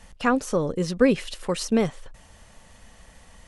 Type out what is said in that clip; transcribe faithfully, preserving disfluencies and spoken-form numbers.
Counsel is briefed for Smith.